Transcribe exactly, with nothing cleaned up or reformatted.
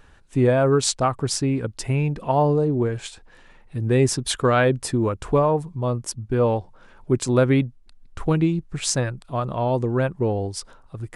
The aristocracy obtained all they wished, and they subscribed to a twelve-month bill which levied twenty percent on all the rent rolls of the